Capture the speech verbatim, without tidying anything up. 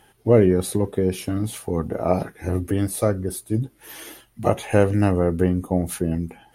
Various locations for the ark have been suggested but have never been confirmed.